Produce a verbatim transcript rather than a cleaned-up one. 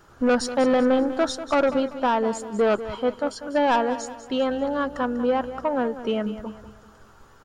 Los elementos orbitales de objetos reales tienden a cambiar con el tiempo.